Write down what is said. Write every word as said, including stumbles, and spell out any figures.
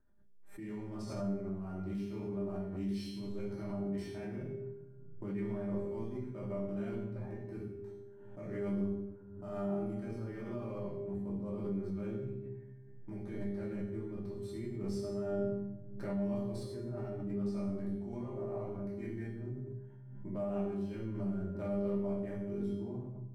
في يوم مثلا ما عنديش شغل، ما عنديش مذاكرة، ما عنديش حاجة واليوم هيبقى فاضي فبعملها انت حتة الرياضة. أنا عندي كذا رياضة مفضلة بالنسبالي ممكن نتكلم فيهم بالتفصيل، بس أنا كملخص كده عندي مثلا الكورة بلعبها كتير جدا، بلعب الجيم تلات أربع أيام في الأسبوع.